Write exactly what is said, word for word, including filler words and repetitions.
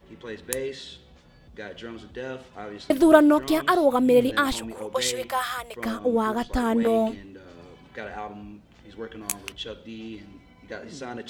ithurano kia arugamiriri a cukuru ucio ikahanika wa gatano.